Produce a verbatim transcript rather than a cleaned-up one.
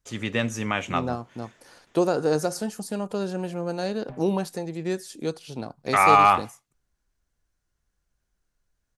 Dividendos e mais nada. Não, não. Toda, as ações funcionam todas da mesma maneira, umas têm dividendos e outras não. Essa é a Ah, diferença.